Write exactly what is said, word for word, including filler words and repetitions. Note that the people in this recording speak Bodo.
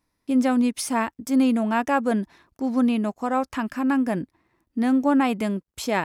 हिन्जावनि फिसा दिनै नङा गाबोन गुबुननि न'खराव थांखा नांगोन, नों गनायदों फिया